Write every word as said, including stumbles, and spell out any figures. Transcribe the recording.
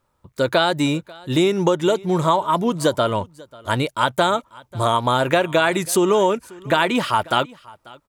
सप्तकाआदीं lane बदलत म्हूण हांव आबूज जातालों, आनी आतां म्हामार्गार गाडी चलोवन गाडी हाताक